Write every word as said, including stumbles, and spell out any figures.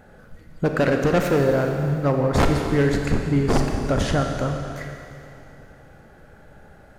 La carretera federal Novosibirsk-Bisk-Tashanta